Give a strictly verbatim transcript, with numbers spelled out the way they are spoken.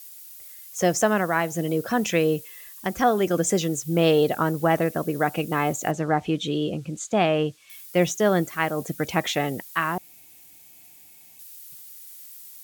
So if someone arrives in a new country, until a legal decision is made on whether they'll be recognized as a refugee and can stay, they're still entitled to protection as